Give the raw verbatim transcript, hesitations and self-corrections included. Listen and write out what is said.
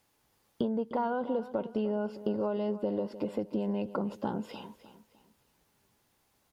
Indicados los partidos y goles de los que se tiene constancia.